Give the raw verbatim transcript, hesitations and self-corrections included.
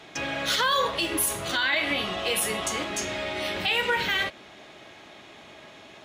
How inspiring, isn't it? Abraham